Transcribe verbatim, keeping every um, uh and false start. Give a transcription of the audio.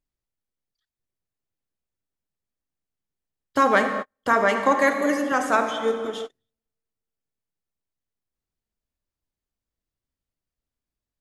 Está bem, está bem. Qualquer coisa já sabes, eu depois